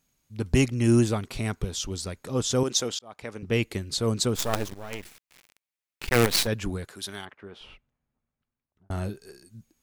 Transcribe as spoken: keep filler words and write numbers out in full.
the big news on campus was like, oh, so-and-so saw Kevin Bacon, so-and-so saw his wife, Kara Sedgwick, who's an actress. Uh,